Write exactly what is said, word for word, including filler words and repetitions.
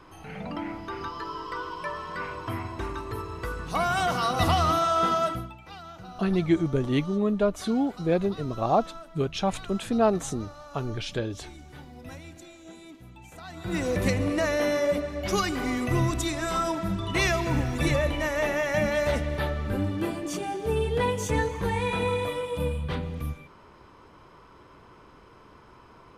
Einige Überlegungen dazu werden im Rat Wirtschaft und Finanzen angestellt.